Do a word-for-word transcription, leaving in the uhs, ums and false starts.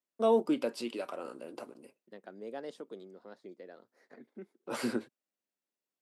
が多くいた地域だからなんだよね、多分ね。なんかメガネ職人の話みたいだな。